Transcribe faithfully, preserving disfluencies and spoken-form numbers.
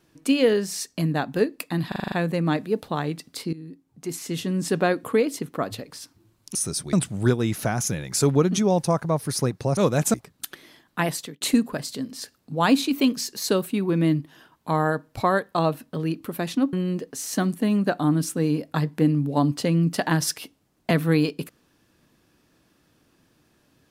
ideas in that book and how they might be applied to decisions about creative projects. This week. Sounds really fascinating. So what did you all talk about for Slate Plus? Oh, that's like I asked her two questions. Why she thinks so few women are part of elite professional, and something that honestly I've been wanting to ask every